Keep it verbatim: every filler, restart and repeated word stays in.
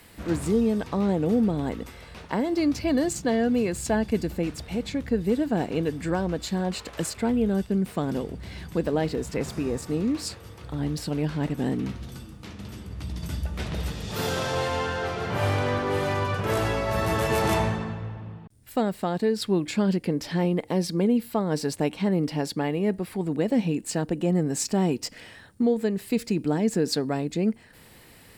Brazilian iron ore mine. And in tennis, Naomi Osaka defeats Petra Kvitova in a drama-charged Australian Open final. With the latest S B S News, I'm Sonia Heidemann. Firefighters will try to contain as many fires as they can in Tasmania before the weather heats up again in the state. More than fifty blazes are raging.